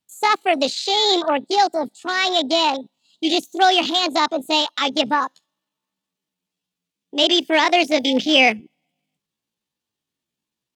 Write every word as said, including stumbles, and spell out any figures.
suffer the shame or guilt of trying again, you just throw your hands up and say, I give up. Maybe for others of you here,